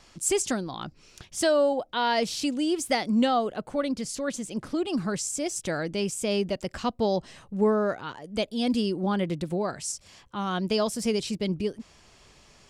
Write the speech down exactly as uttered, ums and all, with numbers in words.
sister-in-law. So uh, she leaves that note. According to sources, including her sister, they say that the couple were, uh, that Andy wanted a divorce. Um, they also say that she's been... Be-